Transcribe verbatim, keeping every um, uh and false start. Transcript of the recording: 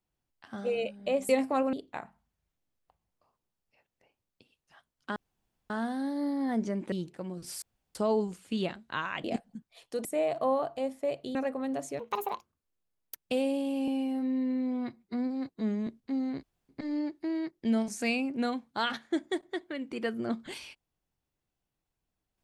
Eh, Ah, es, ¿tienes como algún... Ah, y- ah, ah, ya entendí, como Sofía. Ah, ya. ya. ¿Tú C O F I una recomendación para saber? Em, mm, mm, mm, mm, mm, no sé, no. Ah, mentiras, no.